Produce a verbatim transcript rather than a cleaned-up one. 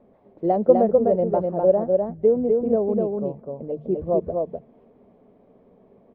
La han convertido en embajadora de un estilo único en el hip hop.